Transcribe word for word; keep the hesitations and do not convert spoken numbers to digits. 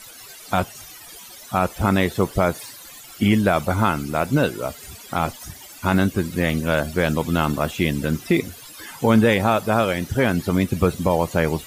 att, att han är så pass illa behandlad nu att, att han inte längre vänder den andra kinden till. Och det här, det här är en trend som inte bara säger hos